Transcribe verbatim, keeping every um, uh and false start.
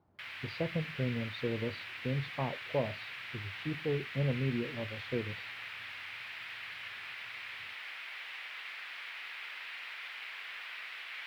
The second premium service, GameSpot Plus, is a cheaper intermediate level service.